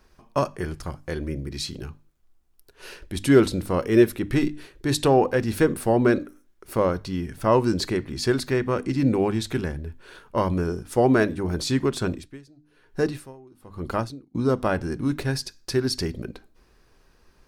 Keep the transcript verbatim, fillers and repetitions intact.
og ældre almenmedicinere. Bestyrelsen for N F G P består af de fem formænd for de fagvidenskabelige selskaber i de nordiske lande, og med formand Johan Sigurdsson i spidsen havde de forud for kongressen udarbejdet et udkast til et statement.